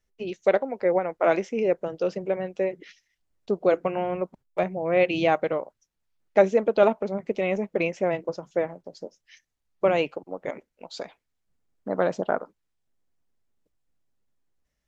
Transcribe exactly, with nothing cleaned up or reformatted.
y fuera como que, bueno, parálisis y de pronto simplemente tu cuerpo no lo puedes mover y ya, pero casi siempre todas las personas que tienen esa experiencia ven cosas feas, entonces por ahí como que, no sé, me parece raro.